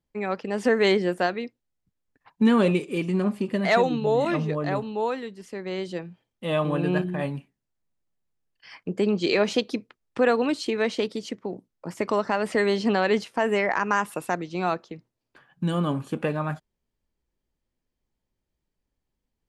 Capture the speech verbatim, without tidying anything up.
nhoque na cerveja, sabe? Não, ele, ele não fica na É o cerveja, né? É o molho, é o molho. molho de cerveja. É o molho da Hum, carne. entendi. Eu achei que, por algum motivo, eu achei que, tipo, você colocava cerveja na hora de fazer a massa, sabe, de nhoque. Não, não. Você pega a